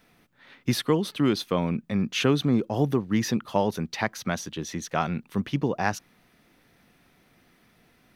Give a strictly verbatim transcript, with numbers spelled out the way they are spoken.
He scrolls through his phone and shows me all the recent calls and text messages he's gotten from people asking